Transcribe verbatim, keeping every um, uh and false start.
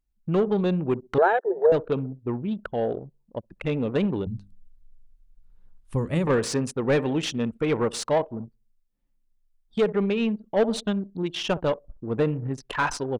noblemen would gladly welcome the recall of the King of England. For ever since the revolution in favour of Scotland, he had remained obstinately shut up within his castle of